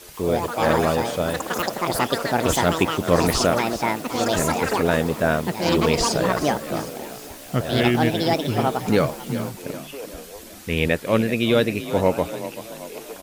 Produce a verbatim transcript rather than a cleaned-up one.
ollaan jossain, jossain pikkutornissa, siellä keskellä ei mitään jumissa. Ja, Okei, okay, on jotenkin joitakin kohokohtia. Joo, joo. Niin, että on jotenkin joitakin kohokohtia.